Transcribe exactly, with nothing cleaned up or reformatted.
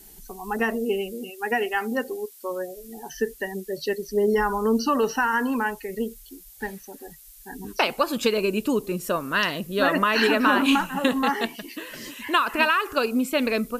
insomma magari, magari cambia tutto e a settembre ci risvegliamo non solo sani ma anche ricchi, pensa te. Eh, so. Beh, può succedere di tutto, insomma, eh. Io Beh, mai dire mai. Ormai, ormai. No, tra l'altro mi sembra importante